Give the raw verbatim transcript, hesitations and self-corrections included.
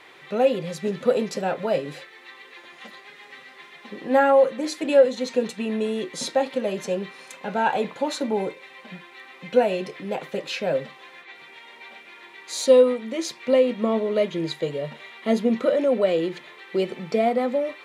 blade has been put into that wave. Now, this video is just going to be me speculating about a possible Blade Netflix show. So, this Blade Marvel Legends figure has been put in a wave with Daredevil,